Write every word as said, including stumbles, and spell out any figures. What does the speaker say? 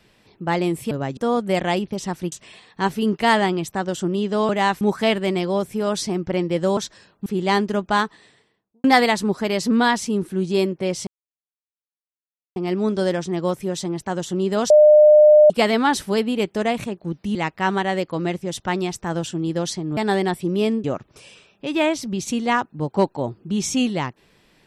Valencia, Nueva York, de raíces africanas, afincada en Estados Unidos, mujer de negocios, emprendedora, filántropa, una de las mujeres más influyentes en el mundo de los negocios en Estados Unidos y que además fue directora ejecutiva de la Cámara de Comercio España-Estados Unidos en Nueva York de nacimiento. Ella es Visila Bokoko. Visila,